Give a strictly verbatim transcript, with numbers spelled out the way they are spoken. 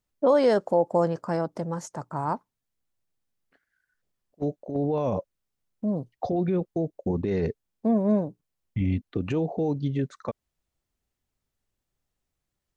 どういう高校に通ってましたか？高校はうん、工業高校で、うん、うん。えっと、情報技術科